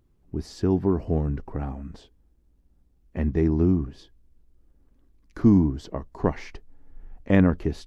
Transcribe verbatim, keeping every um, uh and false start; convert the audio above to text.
with silver-horned crowns. And they lose. Coups are crushed. Anarchists